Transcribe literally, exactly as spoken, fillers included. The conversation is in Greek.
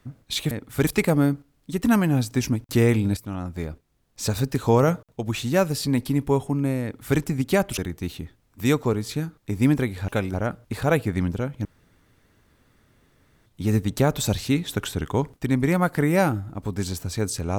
Σκεφτήκαμε γιατί να μην αναζητήσουμε και Έλληνες στην Ολλανδία. Σε αυτή τη χώρα, όπου χιλιάδες είναι εκείνοι που έχουν βρει τη δικιά τους τύχη. Δύο κορίτσια, η Δήμητρα και η Χαρά, η Χαρά και η Δήμητρα, για τη δικιά τους αρχή στο εξωτερικό, την εμπειρία μακριά από τη ζεστασία της Ελλάδας.